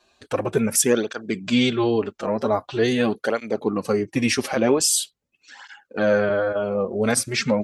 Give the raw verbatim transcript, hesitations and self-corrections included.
الاضطرابات النفسية اللي كانت بتيجي له، والاضطرابات العقلية والكلام ده كله، فبيبتدي يشوف هلاوس آآ وناس مش